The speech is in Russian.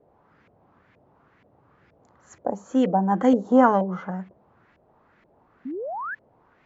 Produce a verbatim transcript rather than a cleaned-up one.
спасибо надоело уже